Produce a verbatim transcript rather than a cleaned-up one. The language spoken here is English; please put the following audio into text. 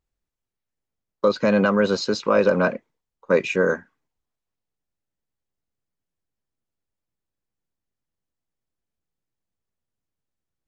Those kind of numbers assist wise, I'm not quite sure.